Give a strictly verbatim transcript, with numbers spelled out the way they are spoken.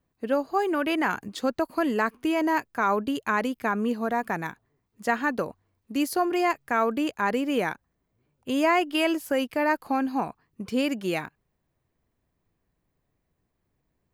ᱨᱚᱦᱚᱭ ᱱᱚᱰᱮᱱᱟᱜ ᱡᱷᱚᱛᱚᱠᱷᱚᱱ ᱞᱟᱹᱠᱛᱤᱭᱟᱱᱟᱜ ᱠᱟᱹᱣᱰᱤ ᱟᱹᱨᱤ ᱠᱟᱹᱢᱤᱦᱚᱨᱟ ᱠᱟᱱᱟ, ᱡᱟᱦᱟᱸ ᱫᱚ ᱫᱤᱥᱚᱢ ᱨᱮᱭᱟᱜ ᱠᱟᱹᱣᱰᱤ ᱟᱹᱨᱤ ᱨᱮᱭᱟᱜ ᱮᱭᱟᱭ ᱜᱮᱞ ᱥᱟᱭᱠᱟᱲᱟ ᱠᱷᱚᱱ ᱦᱚᱸ ᱰᱷᱮᱨ ᱜᱮᱭᱟ ᱾